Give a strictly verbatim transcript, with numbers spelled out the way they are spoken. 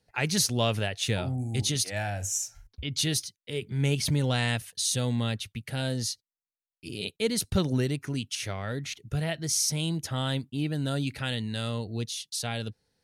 I just love that show. Ooh, it just, yes. it just, it makes me laugh so much because it is politically charged, but at the same time, even though you kind of know which side of the